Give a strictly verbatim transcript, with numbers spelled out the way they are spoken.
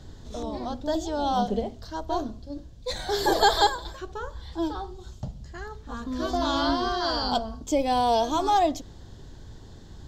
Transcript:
어,私はカバカバ? 카바? 카바. 아, 카바. 아, 제가 하마를